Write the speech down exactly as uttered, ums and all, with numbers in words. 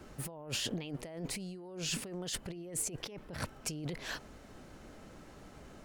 Vós nem tanto, e hoje foi uma experiência que é para repetir.